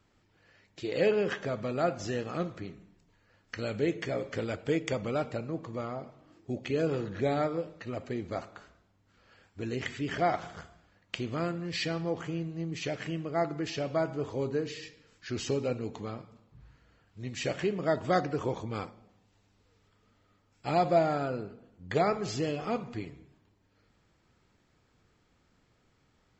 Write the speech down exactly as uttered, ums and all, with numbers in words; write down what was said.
כי ערך קבלת זעיר אנפין כלפי, כלפי קבלת הנוקבה הוא כערך גר כלפי וק. ולכפיכך, כיוון שהמוחין נמשכים רק בשבת וחודש, שהוא סוד הנוקבה, נמשכים רק וק דחוכמה. אבל גם זעיר אנפין,